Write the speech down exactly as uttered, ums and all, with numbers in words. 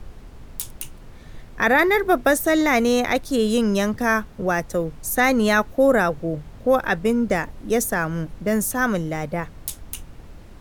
A ranar Babbar Sallah ne ake yin yanka, wato saniya ko rago ko abin da ya samu don samun lada.